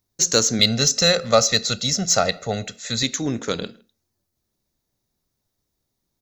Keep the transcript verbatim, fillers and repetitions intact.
ist das Mindeste, was wir zu diesem Zeitpunkt für sie tun können.